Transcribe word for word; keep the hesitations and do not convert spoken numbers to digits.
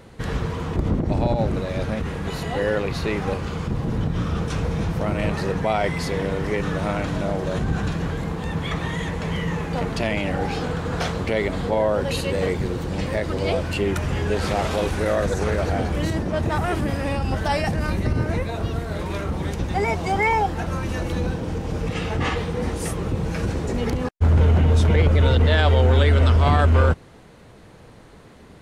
the haul today. I think you can just barely see the front ends of the bikes there. They're getting behind all the containers. We're taking a barge today because it's a heck of a lot cheaper. This is how close we are to the wheelhouse. Speaking of the devil, we're leaving the harbor.